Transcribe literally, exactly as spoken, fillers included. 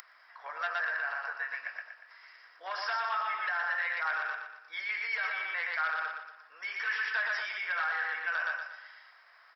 കൊള്ളത്തരം നടത്തുന്നത് നിങ്ങൾ. Osama bin ലാദനേക്കാളും Edhi അമീനേക്കാളും നികൃഷ്ട ജീവികളായ നിങ്ങൾ